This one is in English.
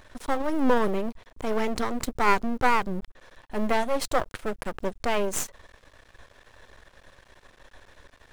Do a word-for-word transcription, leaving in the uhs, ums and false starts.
The following morning they went on to Baden-Baden, and there they stopped for a couple of days.